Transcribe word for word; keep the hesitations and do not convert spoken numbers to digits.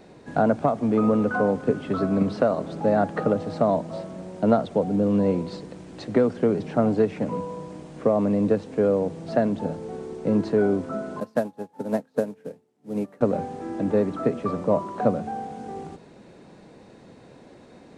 And apart from being wonderful pictures in themselves, they add colour to salts, and that's what the mill needs to go through its transition from an industrial centre into a centre for the next century. We need colour, and David's pictures have got colour.